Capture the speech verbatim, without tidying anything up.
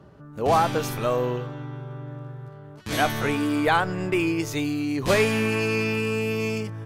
The waters flow in a free and easy way.